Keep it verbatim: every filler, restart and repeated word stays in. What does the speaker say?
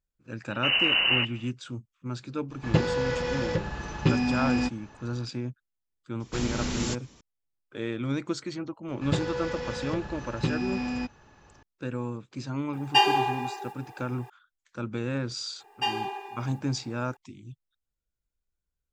el karate o el jiu-jitsu, más que todo porque me gusta mucho como las llaves y cosas así que uno puede llegar a aprender. Eh, lo único es que siento como, no siento tanta pasión como para hacerlo, pero quizá en algún futuro sí me gustaría practicarlo. Tal vez mm, baja intensidad y